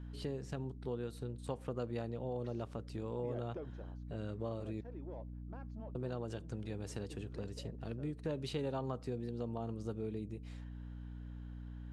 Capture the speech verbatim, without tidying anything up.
İşte sen mutlu oluyorsun. Sofrada bir yani o ona laf atıyor. O ona e, bağırıyor. Ben alacaktım diyor mesela çocuklar için. Yani büyükler bir şeyler anlatıyor. Bizim zamanımızda böyleydi.